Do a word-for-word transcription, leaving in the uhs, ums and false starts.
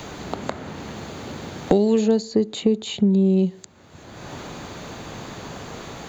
ужасы чечни